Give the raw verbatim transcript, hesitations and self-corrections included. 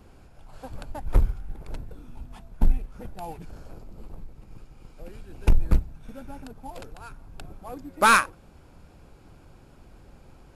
Don't. Oh, you just did, dude. Put that back in the car. Why would you take Bah!